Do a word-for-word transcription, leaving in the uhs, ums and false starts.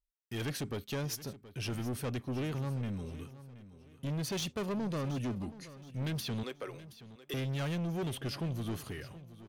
Et avec ce podcast, je vais vous faire découvrir l'un de mes mondes. Il ne s'agit pas vraiment d'un audiobook, même si on n'en est pas loin. Et il n'y a rien de nouveau dans ce que je compte vous offrir.